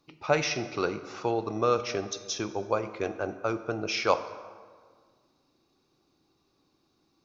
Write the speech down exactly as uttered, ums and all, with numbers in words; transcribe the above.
patiently for the merchant to awaken and open the shop.